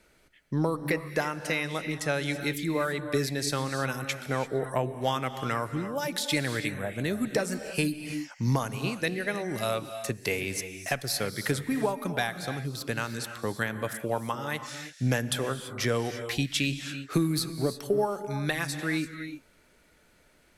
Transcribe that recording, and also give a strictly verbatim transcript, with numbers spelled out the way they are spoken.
Mercadante, and let me tell you, if you are a business owner, an entrepreneur, or a wannapreneur who likes generating revenue, who doesn't hate money, then you're going to love today's episode, because we welcome back someone who's been on this program before, my mentor, Joe Peachy, whose rapport mastery